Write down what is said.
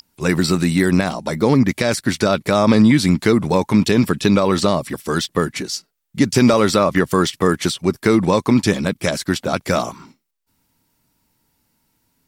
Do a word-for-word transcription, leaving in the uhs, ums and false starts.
Flavors of the year now by going to Caskers dot com and using code welcome ten for ten dollars off your first purchase. Get ten dollars off your first purchase with code welcome ten at Caskers dot com.